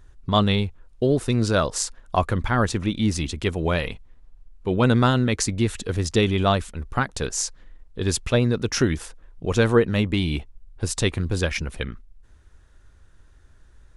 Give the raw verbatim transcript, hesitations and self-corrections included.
money, all things else are comparatively easy to give away. But when a man makes a gift of his daily life and practice, it is plain that the truth, whatever it may be, has taken possession of him.